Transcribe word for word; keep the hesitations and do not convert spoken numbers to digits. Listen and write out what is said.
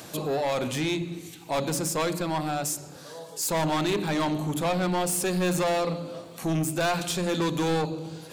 او آر جی آدرس سایت ما هست. سامانه پیام کوتاه ما سه هزار پانصد و چهل و دو